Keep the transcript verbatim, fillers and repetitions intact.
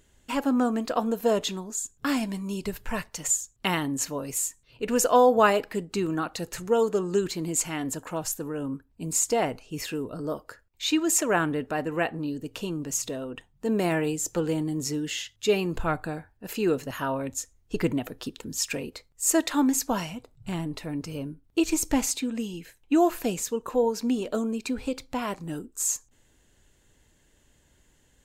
Have a moment on the virginals? I am in need of practice. Anne's voice. It was all Wyatt could do not to throw the lute in his hands across the room. Instead, he threw a look. She was surrounded by the retinue the king bestowed. The Marys, Boleyn and Zouche, Jane Parker, a few of the Howards. He could never keep them straight. Sir Thomas Wyatt, Anne turned to him. It is best you leave. Your face will cause me only to hit bad notes.